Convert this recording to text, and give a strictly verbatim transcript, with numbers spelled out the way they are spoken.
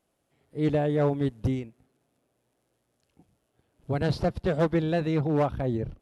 إلى يوم الدين، ونستفتح بالذي هو خير.